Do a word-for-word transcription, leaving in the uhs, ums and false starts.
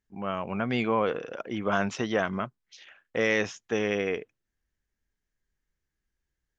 bueno, un amigo, eh, Iván se llama, este,